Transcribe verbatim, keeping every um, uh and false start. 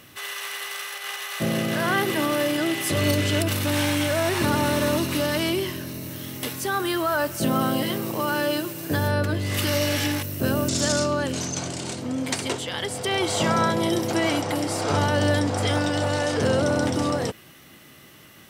I know you told your friend you're not okay. Hey, tell me what's wrong and why you never said you felt that way. Guess you're trying to stay strong and fake a smile until I look away.